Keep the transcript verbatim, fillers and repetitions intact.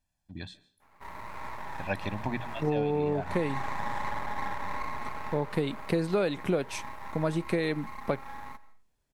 Dios, se requiere un poquito más de habilidad. Ok. Ok, ¿qué es lo del clutch? ¿Cómo así que pa